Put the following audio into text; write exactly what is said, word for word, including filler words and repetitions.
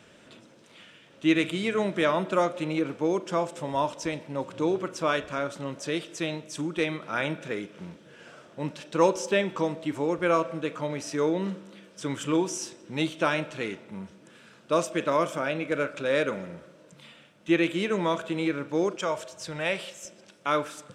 Die Regierung beantragt in ihrer Botschaft vom achtzehnten Oktober zweitausendsechzehn zudem Eintreten. Und trotzdem kommt die vorberatende Kommission zum Schluss nicht eintreten. Das bedarf einiger Erklärungen. Die Regierung macht in ihrer Botschaft zunächst auf,